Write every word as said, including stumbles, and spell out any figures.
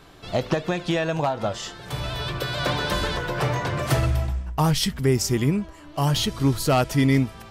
Etli ekmek yiyelim kardeş. Aşık Veysel'in Aşık Ruhsati'nin